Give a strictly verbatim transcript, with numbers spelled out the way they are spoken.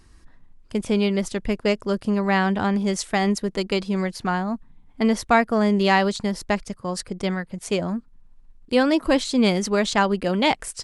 continued Mister Pickwick, looking around on his friends with a good-humored smile, and a sparkle in the eye which no spectacles could dim or conceal. "The only question is, where shall we go next?